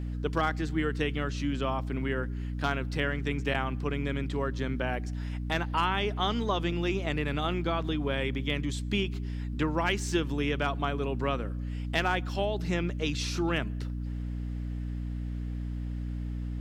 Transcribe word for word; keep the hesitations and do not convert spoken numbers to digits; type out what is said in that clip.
the practice, we were taking our shoes off and we were kind of tearing things down, putting them into our gym bags. And I unlovingly and in an ungodly way began to speak derisively about my little brother. And I called him a shrimp.